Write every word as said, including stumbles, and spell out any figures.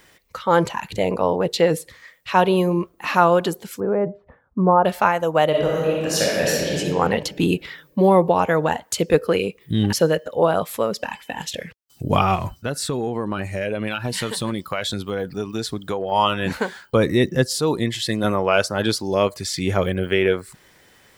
contact angle, which is how do you, how does the fluid modify the wettability of the surface, because you want it to be more water wet typically mm. so that the oil flows back faster. Wow. That's so over my head. I mean, I have so many questions, but I, the list would go on. And But it, it's so interesting nonetheless. And I just love to see how innovative